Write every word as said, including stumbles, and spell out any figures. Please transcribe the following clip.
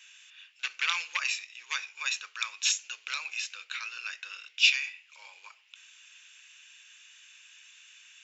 The brown, what is it? What, what is the brown? The brown is the color like the chair or what?